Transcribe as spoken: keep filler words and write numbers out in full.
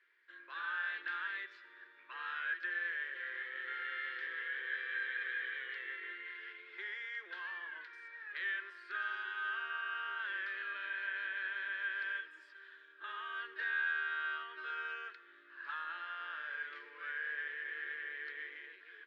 by night, by day. He walks in silence on down the highway.